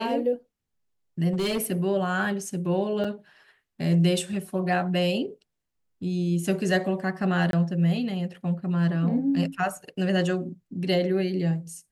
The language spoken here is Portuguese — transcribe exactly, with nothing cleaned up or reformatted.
alho, dendê, cebola, alho, cebola, é, deixo refogar bem. E se eu quiser colocar camarão também, né? Entro com camarão. É, Hum, faço- na verdade, eu grelho ele antes.